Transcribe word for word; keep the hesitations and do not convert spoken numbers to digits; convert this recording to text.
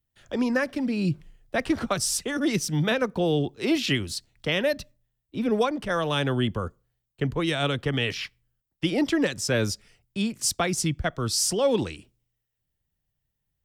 I mean, that can be, that can cause serious medical issues, can it? Even one Carolina Reaper can put you out of commish. The internet says, eat spicy peppers slowly.